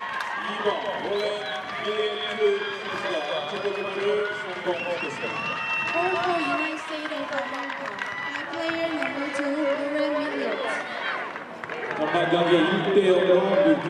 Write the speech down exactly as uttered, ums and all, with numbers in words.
이 번 오연 밀리언트 선수가 첫 번째 볼을 성공했습니다. Four for United States of America. Player number two, Oren Millions. 전반 경기 일 대 영으로